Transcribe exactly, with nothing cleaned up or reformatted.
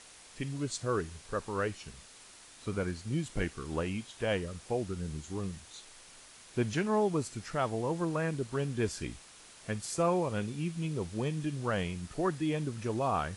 continuous hurry of preparation, so that his newspaper lay each day unfolded in his rooms. The general was to travel overland to Brindisi, and so on an evening of wind and rain, toward the end of July,